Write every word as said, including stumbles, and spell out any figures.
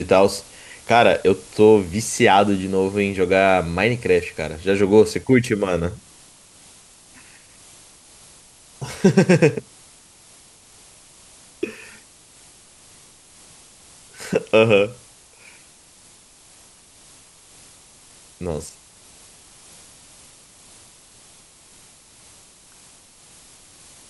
e tal. Cara, eu tô viciado de novo em jogar Minecraft, cara. Já jogou? Você curte, mano? Aham. Nossa.